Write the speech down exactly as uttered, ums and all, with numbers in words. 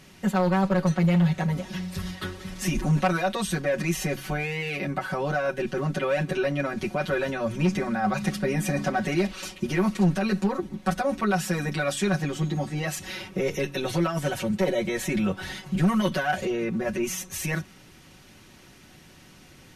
Gracias, abogada, por acompañarnos esta mañana. Sí, un par de datos. Beatriz fue embajadora del Perú ante la O E A entre el año noventa y cuatro y el año dos mil, tiene una vasta experiencia en esta materia y queremos preguntarle por, partamos por las eh, declaraciones de los últimos días eh, en los dos lados de la frontera, hay que decirlo. Y uno nota, eh, Beatriz, cierto